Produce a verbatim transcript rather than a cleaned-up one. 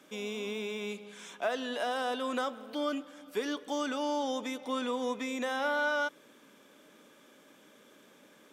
الآل نبض في القلوب قلوبنا.